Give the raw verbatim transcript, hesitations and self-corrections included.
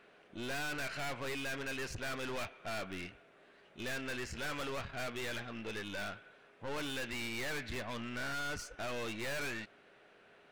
لا نخاف إلا من الإسلام الوهابي، لأن الإسلام الوهابي الحمد لله هو الذي يرجع الناس أو يرجع